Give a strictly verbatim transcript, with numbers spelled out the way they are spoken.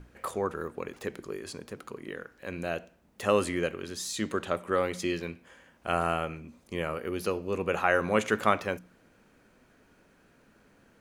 a quarter of what it typically is in a typical year. And that tells you that it was a super tough growing season. Um, you know, it was a little bit higher moisture content.